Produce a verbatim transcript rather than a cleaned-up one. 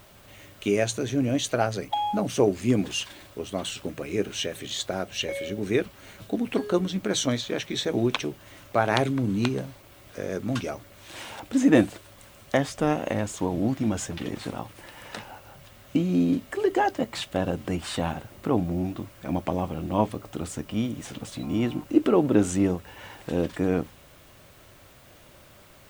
que estas reuniões trazem. Não só ouvimos os nossos companheiros, chefes de Estado, chefes de governo, como trocamos impressões. E acho que isso é útil para a harmonia eh, mundial. Presidente, esta é a sua última Assembleia Geral. E que legado é que espera deixar para o mundo? É uma palavra nova que trouxe aqui, isolacionismo, e para o Brasil, que